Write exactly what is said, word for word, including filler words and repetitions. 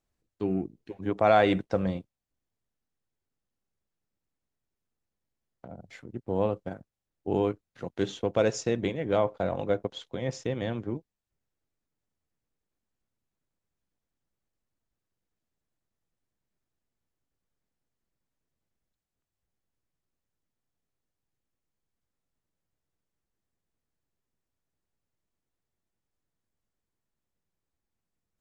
do, do Rio Paraíba também. Ah, show de bola, cara. Pô, João Pessoa parece ser bem legal, cara. É um lugar que eu preciso conhecer mesmo, viu?